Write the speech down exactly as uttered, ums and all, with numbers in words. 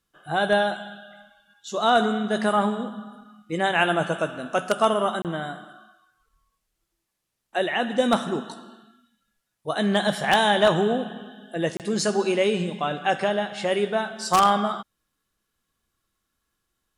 هذا سؤال ذكره بناء على ما تقدم. قد تقرر أن العبد مخلوق، وأن أفعاله التي تنسب إليه يقال أكل، شرب، صام،